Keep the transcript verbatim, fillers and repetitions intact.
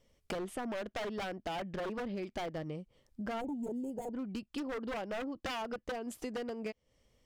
ಕೆಲಸ ಮಾಡ್ತಾ ಇಲ್ಲ ಅಂತ ಡ್ರೈವರ್ ಹೇಳ್ತಾ ಇದ್ದಾನೆ. ಗಾಡಿ ಎಲ್ಲಿಗಾದ್ರೂ ಡಿಕ್ಕಿ ಹೊಡೆದು ಅನಾಹುತ ಆಗುತ್ತೆ ಅನ್ಸ್ತಿದೆ ನಂಗೆ.